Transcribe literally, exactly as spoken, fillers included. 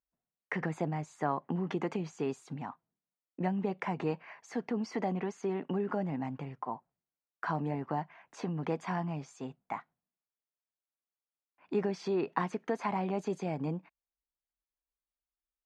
그것에 맞서 무기도 될 수 있으며 명백하게 소통 수단으로 쓰일 물건을 만들고 검열과 침묵에 저항할 수 있다. 이것이 아직도 잘 알려지지 않은